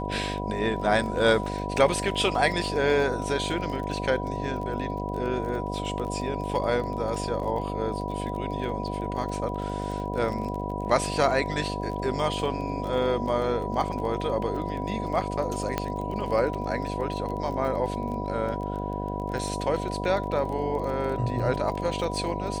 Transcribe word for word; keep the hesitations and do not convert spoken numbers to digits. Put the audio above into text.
Nee, nein, äh, ich glaube, es gibt schon eigentlich äh, sehr schöne Möglichkeiten hier in Berlin äh, zu spazieren, vor allem da es ja auch äh, so viel Grün hier und so viele Parks hat. Ähm, was ich ja eigentlich immer schon äh, mal machen wollte, aber irgendwie nie gemacht habe, ist eigentlich in Grunewald, und eigentlich wollte ich auch immer mal auf den, äh, heißt es Teufelsberg, da wo äh, die alte Abhörstation ist.